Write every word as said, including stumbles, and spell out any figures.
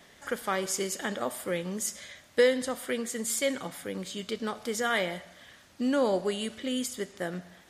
Sacrifices and offerings, burnt offerings and sin offerings you did not desire, nor were you pleased with them.